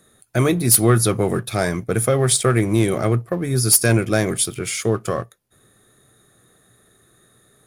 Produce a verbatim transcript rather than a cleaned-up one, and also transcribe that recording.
I made these words up over time, but if I were starting new, I would probably use the standard language such as short talk.